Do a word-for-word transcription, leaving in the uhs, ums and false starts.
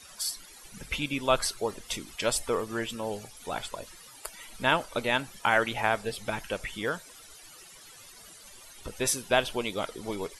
the P Deluxe or the two, just the original flashlight. Now, again, I already have this backed up here, but this is that is what you got. What